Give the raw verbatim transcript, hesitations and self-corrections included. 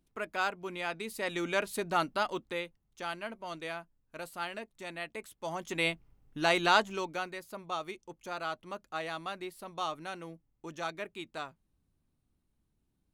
ਪ੍ਰਕਾਰ ਬੁਨਿਆਦੀ ਸੈਲਿਊਲਰ ਸਿਧਾਂਤਾਂ ਉੱਤੇ ਚਾਨਣ ਪਾਉਂਦਿਆਂ ਰਸਾਇਣਕ ਜੈਨੇਟਿਕਸ ਪਹੁੰਚ ਨੇ ਲਾਇਲਾਜ ਲੋਗਾਂ ਦੇ ਸੰਭਾਵੀ ਉਪਚਾਰਾਤਮਕ ਆਯਾਮਾਂ ਦੀ ਸੰਭਾਵਨਾ ਨੂੰ ਉਜਾਗਰ ਕੀਤਾ।